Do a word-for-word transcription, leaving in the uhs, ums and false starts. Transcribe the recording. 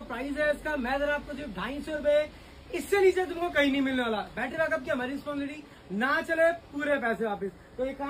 Price है इसका, मैं जरा आपको सिर्फ ढाई सौ रुपए, इससे नीचे तुमको कहीं नहीं मिलने वाला। बैटरी बैकअप की हमारी रिस्पॉन्सिबिलिटी, ना चले पूरे पैसे वापस। तो ये